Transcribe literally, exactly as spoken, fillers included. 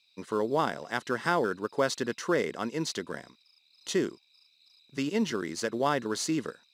for a while after Howard requested a trade on Instagram. two. The injuries at wide receiver.